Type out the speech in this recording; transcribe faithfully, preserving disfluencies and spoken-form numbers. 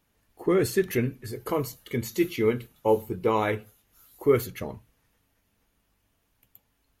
Quercitrin is a constituent of the dye quercitron.